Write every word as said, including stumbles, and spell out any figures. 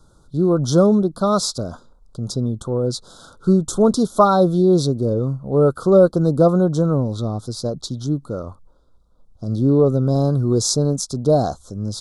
You are Joam da Costa," continued Torres, "who twenty-five years ago were a clerk in the Governor-General's office at Tijuco. And you are the man who was sentenced to death in this